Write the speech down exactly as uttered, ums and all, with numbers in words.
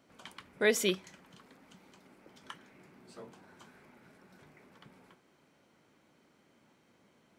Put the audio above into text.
Where is he?